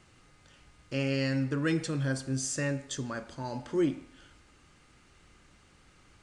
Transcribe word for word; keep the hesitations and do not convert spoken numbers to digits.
And the ringtone has been sent to my Palm Pre.